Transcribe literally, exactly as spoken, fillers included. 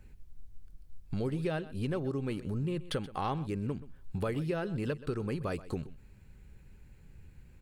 மொழியால் இன ஒருமை முன்னேற்றம் ஆம் என்னும் வழியால் நிலப்பெருமை வாய்க்கும்.